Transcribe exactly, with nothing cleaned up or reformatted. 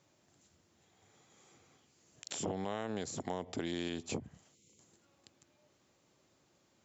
цунами смотреть